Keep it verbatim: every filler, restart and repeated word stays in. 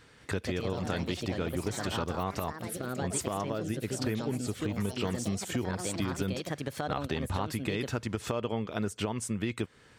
Sekretäre und ein wichtiger juristischer Berater. Und zwar, weil sie extrem unzufrieden mit Johnsons Führungsstil sind. Nach dem Partygate hat die Beförderung eines Johnson Weg